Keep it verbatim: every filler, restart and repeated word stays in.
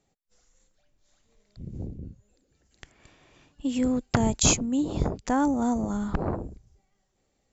ю тач ми талала